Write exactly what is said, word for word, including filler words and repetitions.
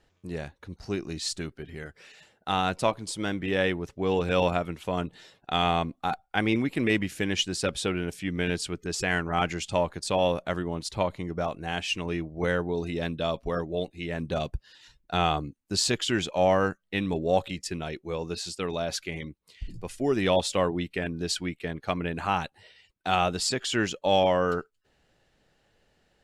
Yeah, completely stupid here. Uh, talking some N B A with Will Hill, having fun. Um, I, I mean, we can maybe finish this episode in a few minutes with this Aaron Rodgers talk. It's all everyone's talking about nationally. Where will he end up? Where won't he end up? Um, the Sixers are in Milwaukee tonight, Will. This is their last game before the All-Star weekend this weekend, coming in hot. Uh, the Sixers are